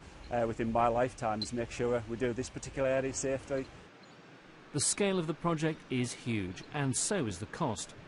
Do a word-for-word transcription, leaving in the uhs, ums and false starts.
uh, within my lifetime is make sure we do this particular area safely. The scale of the project is huge, and so is the cost.